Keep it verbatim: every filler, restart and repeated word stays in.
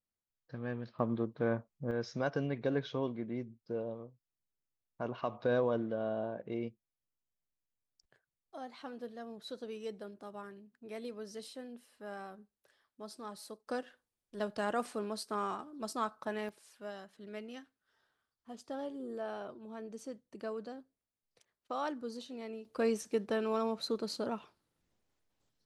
تمام الحمد لله. آه، سمعت انك جالك شغل جديد. آه، هل حباه ولا ايه؟ اه الحمد لله مبسوطة بيه جدا طبعا. جالي بوزيشن في مصنع السكر. لو تعرفوا المصنع مصنع القناة في في المنيا. هشتغل آه، مهندسة جودة. فاه البوزيشن يعني كويس جدا وانا مبسوطة الصراحة.